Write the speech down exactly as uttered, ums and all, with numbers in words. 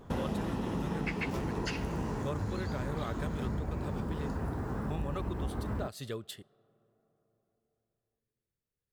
Corporate ଆୟର ଆଗାମୀ ଋତୁ କଥା ଭାବିଲେ ମୋ ମନକୁ ଦୁଶ୍ଚିନ୍ତା ଆସିଯାଉଛି।